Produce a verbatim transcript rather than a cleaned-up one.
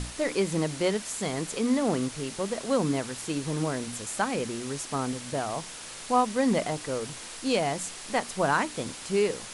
There isn't a bit of sense in knowing people that we'll never see when we're in society, responded Belle, while Brenda echoed, yes, that's what I think too.